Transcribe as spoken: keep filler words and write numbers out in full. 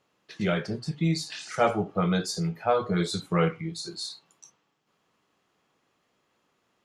The identities, travel permits and cargoes of road users.